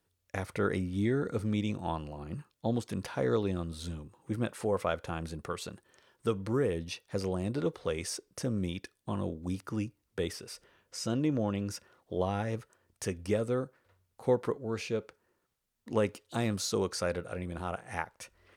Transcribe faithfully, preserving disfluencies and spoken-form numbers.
After a year of meeting online, almost entirely on Zoom, we've met four or five times in person, The Bridge has landed a place to meet on a weekly basis. Sunday mornings, live, together, corporate worship. Like, I am so excited, I don't even know how to act.